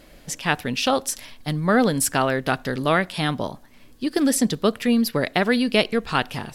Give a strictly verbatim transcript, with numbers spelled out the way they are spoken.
Catherine Schultz, and Merlin scholar Doctor Laura Campbell. You can listen to Book Dreams wherever you get your podcasts.